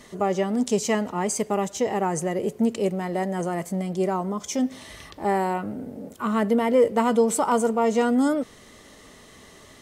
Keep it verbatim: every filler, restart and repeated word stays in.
Azərbaycanın keçən ay separatçı əraziləri etnik ermənilərin nəzarətindən geri almaq üçün, aha, deməli, daha doğrusu Azərbaycanın